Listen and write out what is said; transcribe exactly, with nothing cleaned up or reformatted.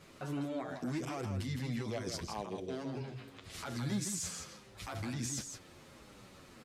of more. We are giving you guys our own, at least, at least